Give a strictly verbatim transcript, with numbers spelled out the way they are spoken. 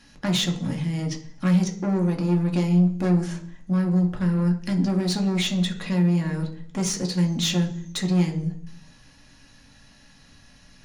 I shook my head. I had already regained both my willpower and the resolution to carry out this adventure to the end.